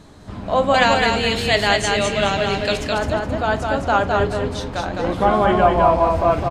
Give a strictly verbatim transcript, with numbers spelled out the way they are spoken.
Ով որ ավելի խելացի, ով որ ավելի կրծքված, կարծիքով տարբերություն չկա։